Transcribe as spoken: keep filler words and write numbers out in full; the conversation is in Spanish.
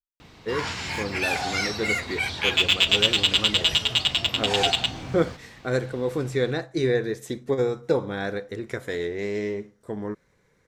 ¿eh? Con las manos de los pies, por llamarlo de alguna manera. A ver, a ver cómo funciona y ver si puedo tomar el café como